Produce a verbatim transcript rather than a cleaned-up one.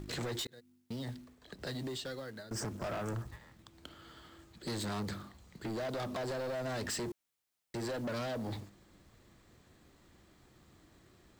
Que vai tirar de linha. Tá de deixar guardado essa parada. Pesado. Obrigado, rapaziada da Nike. Vocês é brabo.